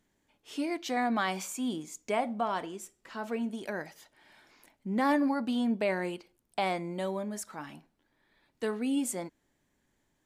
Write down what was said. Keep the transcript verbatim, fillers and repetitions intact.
Here Jeremiah sees dead bodies covering the earth. None were being buried, and no one was crying. The reason